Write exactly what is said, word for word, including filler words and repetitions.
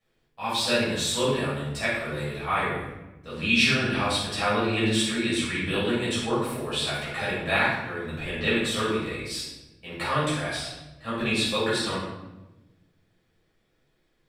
offsetting a slowdown in tech-related hiring. The leisure and hospitality industry is rebuilding its workforce after cutting back during the pandemic's early days. In contrast, companies focused on